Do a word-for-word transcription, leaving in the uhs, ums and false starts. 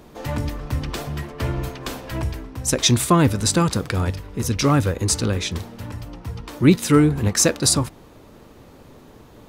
Section five of the Startup Guide is a driver installation. Read through and accept the software